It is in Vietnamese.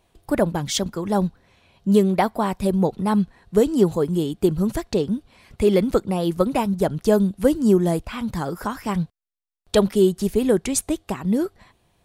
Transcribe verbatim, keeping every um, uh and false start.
của đồng bằng sông Cửu Long. Nhưng đã qua thêm một năm với nhiều hội nghị tìm hướng phát triển, thì lĩnh vực này vẫn đang dậm chân với nhiều lời than thở khó khăn. Trong khi chi phí logistics cả nước